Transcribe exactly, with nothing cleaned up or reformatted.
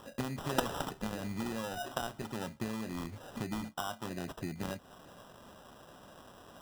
interest and real practical ability for these operators to advance